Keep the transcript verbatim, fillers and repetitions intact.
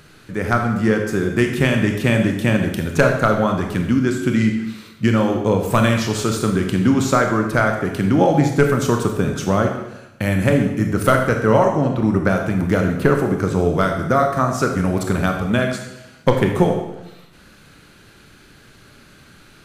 They haven't yet, uh, they can, they can, they can, they can attack Taiwan, they can do this to the, you know, uh, financial system, they can do a cyber attack, they can do all these different sorts of things, right? And hey, it, the fact that they are going through the bad thing, we got to be careful because of the whole whack the dot concept, you know, what's going to happen next. Okay, cool.